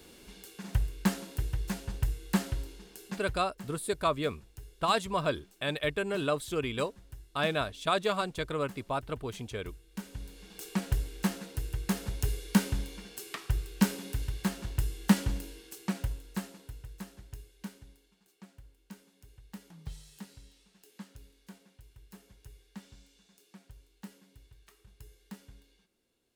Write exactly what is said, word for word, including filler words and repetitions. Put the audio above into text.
చారిత్రక దృశ్య కావ్యం Taj Mahal an eternal love స్టోరీలో ఆయన షాజహాన్ చక్రవర్తి పాత్ర పోషించారు.